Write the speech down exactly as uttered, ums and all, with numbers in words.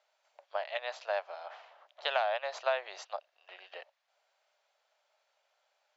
My N S life ah okay lah N S life is not really that